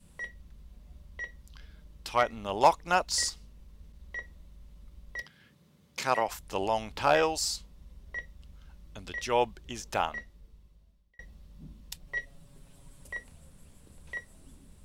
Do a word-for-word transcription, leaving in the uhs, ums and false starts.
Tighten the lock nuts. Cut off the long tails, and the job is done.